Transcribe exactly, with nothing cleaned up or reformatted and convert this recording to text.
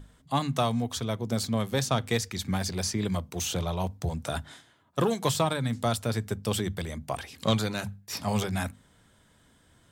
antaumuksella ja kuten sanoin Vesa Keskismäisillä silmäpusseilla loppuun tämä runkosarja, niin päästään sitten tosipelien pariin. On se nätti. On se nätti.